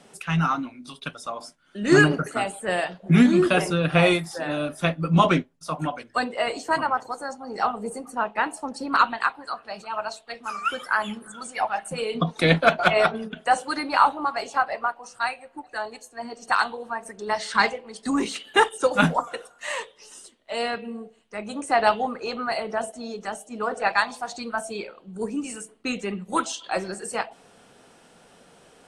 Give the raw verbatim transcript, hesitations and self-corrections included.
keine Ahnung, such dir was aus. Lügenpresse. Lügenpresse, Hate, äh, Mobbing. Das ist auch Mobbing. Und äh, ich fand aber trotzdem, das muss ich auch noch, wir sind zwar ganz vom Thema ab, mein Akku ist auch gleich leer, aber das sprechen wir noch kurz an, das muss ich auch erzählen. Okay. Ähm, das wurde mir auch nochmal, weil ich habe Marco Schrei geguckt, am liebsten hätte ich da angerufen und gesagt, schaltet mich durch, sofort. Ähm, da ging es ja darum, eben, dass die, dass die Leute ja gar nicht verstehen, was sie, wohin dieses Bild denn rutscht. Also das ist ja